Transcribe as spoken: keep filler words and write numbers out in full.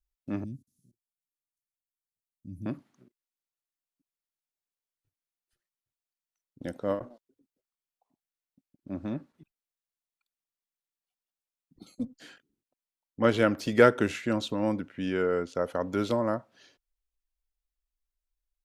Mmh mh. Mmh mh. D'accord. Mmh mh. Moi, j'ai un petit gars que je suis en ce moment depuis, heu, ça va faire deux ans là.